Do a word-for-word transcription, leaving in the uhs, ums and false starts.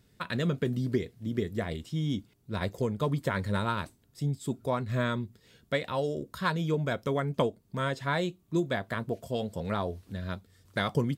อันนี้มันเป็นดีเบตดีเบตใหญ่ที่หลายคนก็วิจารณ์คณะราษฎรซิงสุกรฮามไปเอาค่านิยมแบบตะวันตกมาใช้รูปแบบการปกครองของเรานะครับแต่ว่าคนวิ